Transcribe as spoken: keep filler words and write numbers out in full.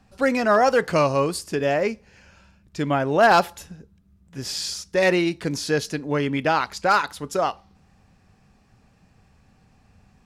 Bring in our other co-host today. To my left, the steady, consistent William E. Docs. Docs, what's up?